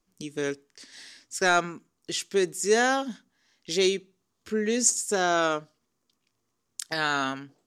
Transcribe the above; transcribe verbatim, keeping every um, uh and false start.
Ils veulent... C'est comme, je peux dire, j'ai eu plus... Euh, euh,